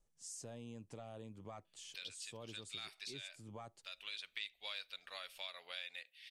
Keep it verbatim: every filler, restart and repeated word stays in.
sem entrar em debates acessórios, ou seja, este debate... Tämä tuli se be quiet and drive far away, niin